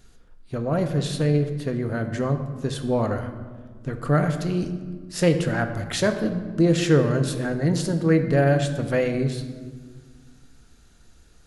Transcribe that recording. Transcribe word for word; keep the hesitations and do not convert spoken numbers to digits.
Your life is saved till you have drunk this water. The crafty satrap accepted the assurance and instantly dashed the vase